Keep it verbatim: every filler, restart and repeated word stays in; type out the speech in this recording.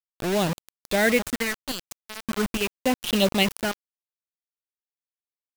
one started to their feet, with the exception of myself.